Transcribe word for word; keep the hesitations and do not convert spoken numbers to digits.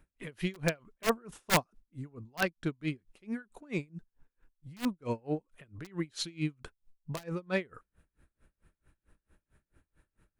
If you have ever thought you would like to be a king or queen, you go and be received by the mayor.